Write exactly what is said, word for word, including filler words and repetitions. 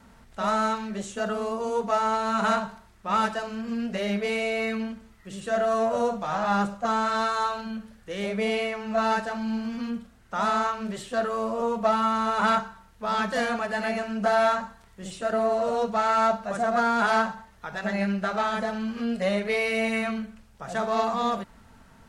ताम् विश्वरूपाः वाचम् देवीम् विश्वरूपास्ताम् देवीम् वाचम् ताम् विश्वरूपाः वाचमजनयन्त विश्वरूपा पशवः अजनयन्त वाचम् देवीम् पशवो